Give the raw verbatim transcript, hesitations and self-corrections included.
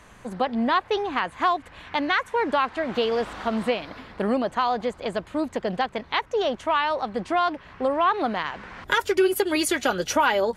But nothing has helped, and that's where Doctor Galis comes in. The rheumatologist is approved to conduct an F D A trial of the drug leronlimab. After doing some research on the trial,